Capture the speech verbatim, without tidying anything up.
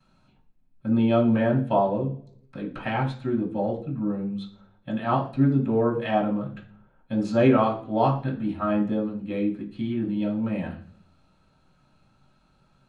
And the young man followed. They passed through the vaulted rooms and out through the door of adamant, and Zadok locked it behind them and gave the key to the young man.